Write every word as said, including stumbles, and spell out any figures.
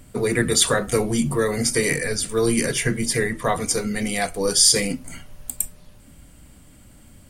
later described the wheat-growing state as really a tributary province of Minneapolis, Saint